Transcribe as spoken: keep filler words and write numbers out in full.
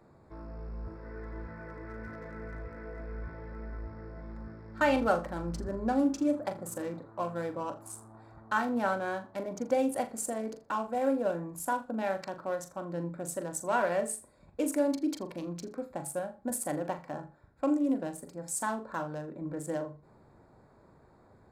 Hi and welcome to the ninetieth episode of Robots. I'm Jana, and in today's episode, our very own South America correspondent Priscilla Suarez is going to be talking to Professor Marcelo Becker from the University of Sao Paulo in Brazil.